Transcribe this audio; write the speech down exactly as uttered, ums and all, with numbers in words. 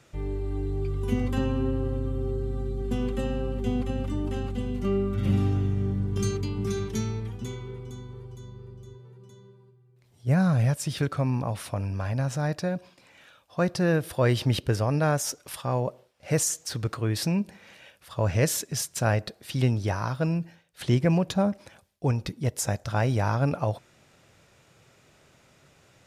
Ja, herzlich willkommen auch von meiner Seite. Heute freue ich mich besonders, Frau Hess zu begrüßen. Frau Hess ist seit vielen Jahren Pflegemutter und jetzt seit drei Jahren auch